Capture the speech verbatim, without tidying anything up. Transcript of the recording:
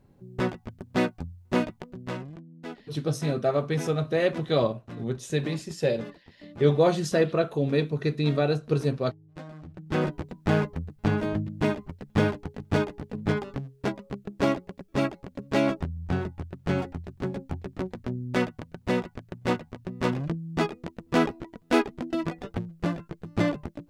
Tipo assim, eu tava pensando até, porque, ó, eu vou te ser bem sincero. Eu gosto de sair pra comer porque tem várias, por exemplo, a-